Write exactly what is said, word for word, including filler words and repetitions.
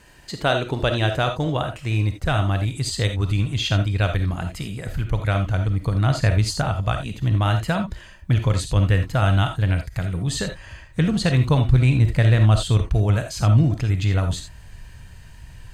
tal-kumpanija tagħkom waqt li nittama li issegwu din ix-xandira bil-Malti. Fil-programm tal-lum ikolna servizz ta' aħbarijiet minn Malta mill-korrispondent tagħna Leonard Kallus. Illum ser inkompli nitkellem ma' Sur Paul Samut li ġie